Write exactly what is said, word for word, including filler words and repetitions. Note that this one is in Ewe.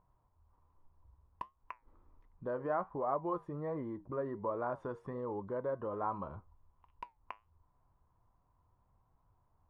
Ɖevia ƒo abo si nye ʋi kple yibɔ la sesɛ̃e wòge ɖe ɖɔ la me.